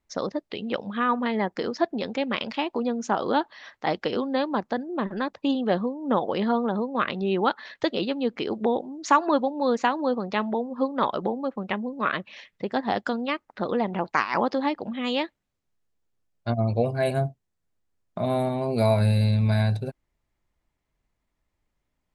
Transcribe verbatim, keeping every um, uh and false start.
sở thích tuyển dụng không, hay là kiểu thích những cái mảng khác của nhân sự á. Tại kiểu nếu mà tính mà nó thiên về hướng nội hơn là hướng ngoại nhiều á, tức nghĩ giống như kiểu bốn sáu mươi bốn mươi sáu mươi phần trăm bốn hướng nội, bốn mươi phần trăm hướng ngoại, thì có thể cân nhắc thử làm đào tạo á, tôi thấy cũng hay á. Ờ, cũng hay ha. Ờ, rồi mà tôi